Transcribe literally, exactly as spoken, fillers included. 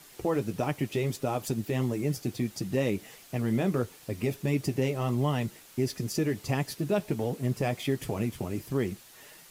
support of the Doctor James Dobson Family Institute today. And remember, a gift made today online is considered tax deductible in tax year twenty twenty-three.